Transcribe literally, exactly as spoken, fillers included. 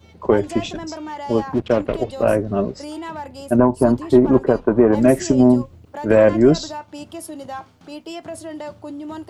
coefficient which are the orthogonals. And then we can take, look at the very maximum values.